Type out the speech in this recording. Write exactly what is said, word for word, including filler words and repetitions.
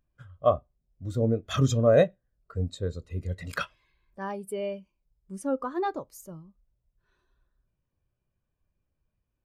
아, 무서우면 바로 전화해. 근처에서 대기할 테니까. 나 이제 무서울 거 하나도 없어.